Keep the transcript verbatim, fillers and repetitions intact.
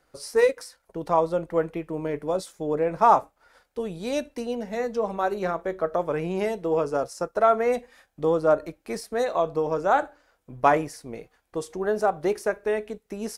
Six, two thousand twenty two में it was four and half. तो ये तीन हैं जो हमारी यहाँ पे कट ऑफ रही हैं दो हज़ार सत्रह में, दो हज़ार इक्कीस में और दो हज़ार बाईस में। तो स्टूडेंट्स आप देख सकते हैं कि तीस